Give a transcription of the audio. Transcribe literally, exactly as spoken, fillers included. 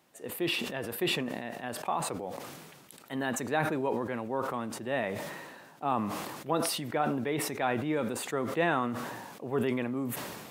efficient, as efficient as possible. And that's exactly what we're going to work on today. Um, once you've gotten the basic idea of the stroke down, we're then going to move